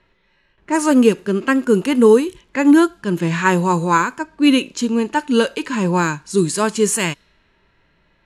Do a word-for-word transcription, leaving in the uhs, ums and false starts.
Các doanh nghiệp cần tăng cường kết nối, các nước cần phải hài hòa hóa các quy định trên nguyên tắc lợi ích hài hòa, rủi ro chia sẻ.